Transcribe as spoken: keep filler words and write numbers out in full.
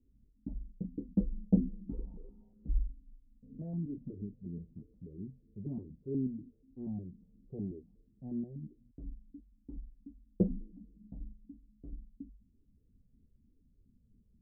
And return to the rest of the tune. Again, three and four and